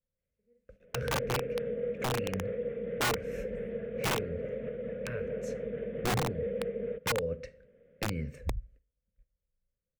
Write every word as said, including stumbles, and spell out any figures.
At, who, bod, bydd.